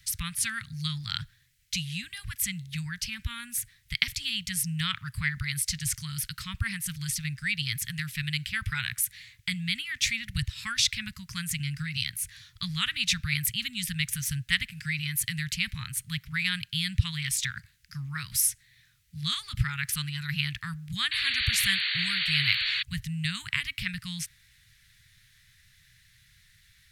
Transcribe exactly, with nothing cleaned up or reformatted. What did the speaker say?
Sponsor Lola. Do you know what's in your tampons? The F D A does not require brands to disclose a comprehensive list of ingredients in their feminine care products, and many are treated with harsh chemical cleansing ingredients. A lot of major brands even use a mix of synthetic ingredients in their tampons, like rayon and polyester. Gross. Lola products, on the other hand, are one hundred percent organic, with no added chemicals,